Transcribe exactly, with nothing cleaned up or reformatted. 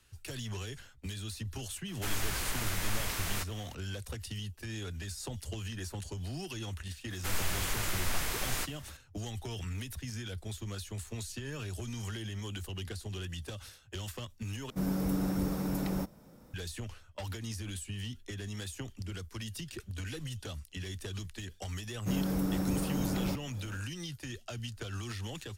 calibrer, mais aussi poursuivre les actions et démarches visant l'attractivité des centres-villes et centres-bourgs et amplifier les interventions sur les parcs anciens ou encore maîtriser la consommation foncière et renouveler les modes de fabrication de l'habitat et enfin mieux organiser le suivi et l'animation de la politique de l'habitat. Il a été adopté en mai dernier et confié aux agents de l'unité Habitat Logement qui a